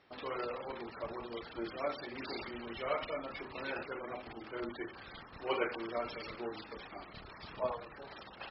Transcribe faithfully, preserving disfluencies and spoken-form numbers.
To je odluka vodovodske organizacije i njihovog proizvođača, znači u planeta treba napokon krenuti voda i kanalizacija za Gornji Toscanu. Hvala.